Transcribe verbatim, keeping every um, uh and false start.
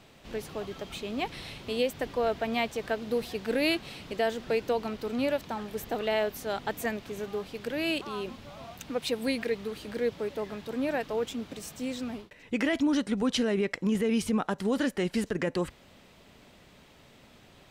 Происходит общение. И есть такое понятие, как дух игры. И даже по итогам турниров там выставляются оценки за дух игры. И вообще выиграть дух игры по итогам турнира – это очень престижно. Играть может любой человек, независимо от возраста и физподготовки.